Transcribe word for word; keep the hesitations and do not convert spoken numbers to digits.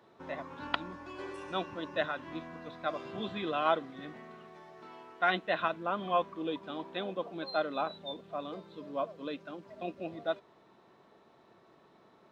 terra por cima. Não foi enterrado vivo, porque os cabas fuzilaram mesmo. Está enterrado lá no Alto do Leitão. Tem um documentário lá falando sobre o Alto do Leitão. Estão convidados